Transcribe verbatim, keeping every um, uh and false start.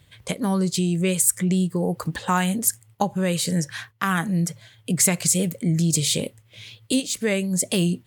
technology, risk, legal, compliance, operations, and executive leadership. Each brings a